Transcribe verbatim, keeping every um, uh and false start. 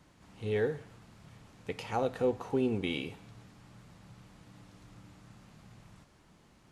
Here, the calico queen bee.